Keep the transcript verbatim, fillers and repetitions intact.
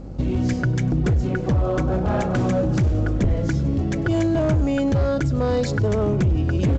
You know me, not my story.